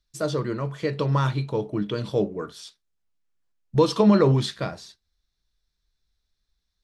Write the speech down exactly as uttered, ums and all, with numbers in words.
sobre un objeto mágico oculto en Hogwarts. ¿Vos cómo lo buscas?